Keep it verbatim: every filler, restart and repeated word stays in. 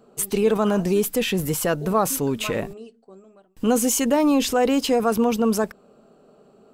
Зарегистрировано двести шестьдесят два случая. На заседании шла речь о возможном заказе